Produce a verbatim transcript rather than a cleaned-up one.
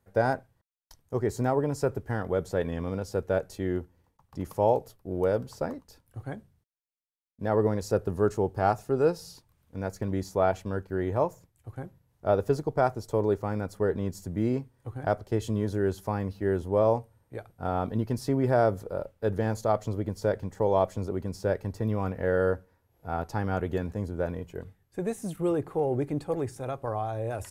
that. Okay, so now we're going to set the parent website name. I'm going to set that to default website. Okay. Now we're going to set the virtual path for this, and that's going to be slash Mercury Health. Okay. Uh, the physical path is totally fine. That's where it needs to be. Okay. Application user is fine here as well. Yeah. Um, and you can see we have uh, advanced options we can set, control options that we can set, continue on error, uh, timeout again, things of that nature. So this is really cool. We can totally set up our I I S